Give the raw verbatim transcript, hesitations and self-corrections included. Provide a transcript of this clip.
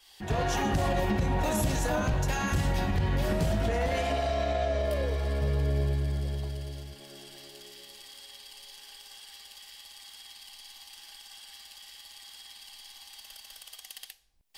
Don't you wanna think this is our time, babe?